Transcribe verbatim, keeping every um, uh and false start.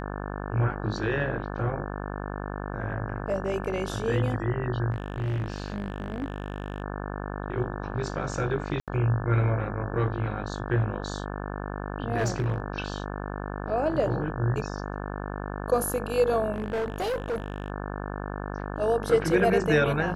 o Marco Zero e tal. É, perto da igrejinha. Da igreja, isso. Uhum. Eu, mês passado eu fiz com meu namorado uma provinha lá de Super Nosso, de é. dez quilômetros. Olha, e conseguiram um bom tempo? O objetivo era terminar. Dela, né?